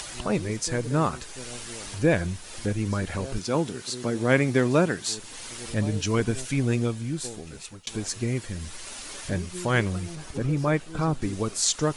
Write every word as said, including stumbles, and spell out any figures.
playmates had not. Then, that he might help his elders by writing their letters, and enjoy the feeling of usefulness which this gave him. And finally, that he might copy what struck